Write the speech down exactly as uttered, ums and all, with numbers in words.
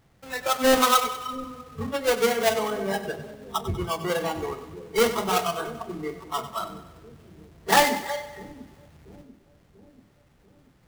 කර්මය මහා විශ්වයේ බේර ගන්න ඕනේ නැද්ද? අපි කියනවා බේර ගන්න ඕනේ. ඒ සඳහා තමයි අපි මේ කතා කරන්නේ. දැන්